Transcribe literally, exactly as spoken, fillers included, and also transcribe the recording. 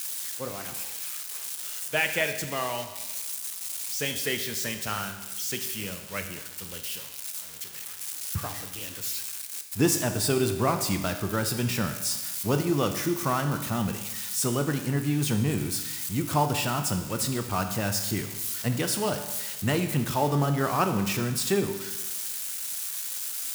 What do I know? Back at it tomorrow. Same station, same time, six p.m. right here, The Lake Show. Propagandist. This episode is brought to you by Progressive Insurance. Whether you love true crime or comedy, celebrity interviews or news, you call the shots on what's in your podcast queue. And guess what? Now you can call them on your auto insurance too.